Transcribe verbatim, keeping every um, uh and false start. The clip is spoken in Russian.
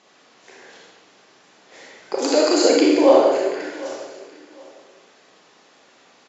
когда казаки плачут.